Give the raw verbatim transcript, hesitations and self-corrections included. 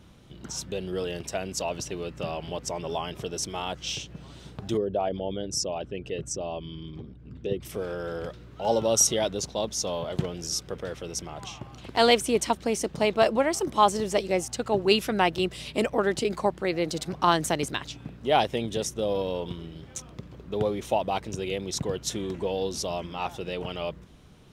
It's been really intense, obviously, with um, what's on the line for this match. Do or die moments. So I think it's um, big for all of us here at this club. So everyone's prepared for this match. L A F C, a tough place to play, but what are some positives that you guys took away from that game in order to incorporate it into on Sunday's match? Yeah, I think just the um, the way we fought back into the game. We scored two goals um, after they went up